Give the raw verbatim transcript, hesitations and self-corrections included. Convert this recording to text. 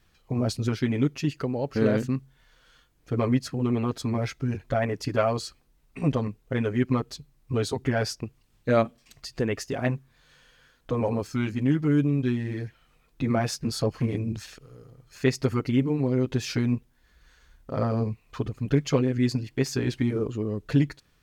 Und meistens so eine schöne Nuttschicht kann man abschleifen. Mhm. Wenn man Mietswohnungen hat zum Beispiel, der eine zieht aus und dann renoviert man neue Sockelleisten. Ja. Zieht der nächste ein. Dann machen wir viel Vinylböden, die, die meisten Sachen in f- fester Verklebung, weil ja das schön äh, vom Trittschall her wesentlich besser ist, wie so klickt.